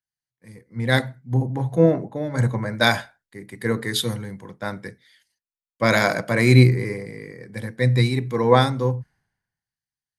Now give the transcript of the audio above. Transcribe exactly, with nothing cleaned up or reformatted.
Eh, mira, vos, vos cómo, cómo me recomendás, que, que creo que eso es lo importante, para, para ir, eh, de repente ir probando